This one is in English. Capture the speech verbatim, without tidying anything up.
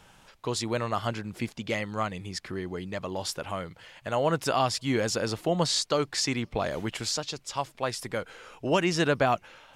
Of course, he went on a one hundred fifty game run in his career where he never lost at home. And I wanted to ask you, as, as a former Stoke City player, which was such a tough place to go, what is it about